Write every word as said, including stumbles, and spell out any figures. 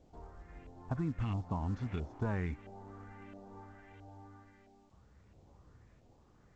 I think passed on to this day.